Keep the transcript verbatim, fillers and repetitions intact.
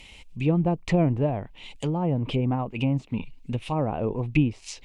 Beyond that turn there, a lion came out against me, the Pharaoh of beasts,